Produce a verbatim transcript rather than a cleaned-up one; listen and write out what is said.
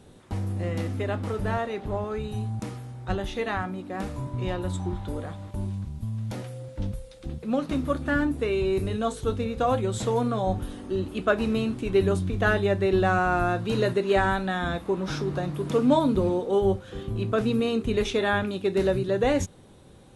eh, per approdare poi alla ceramica e alla scultura. Molto importante nel nostro territorio sono i pavimenti delle Ospitalia della Villa Adriana, conosciuta in tutto il mondo, o i pavimenti, le ceramiche della Villa d'Este.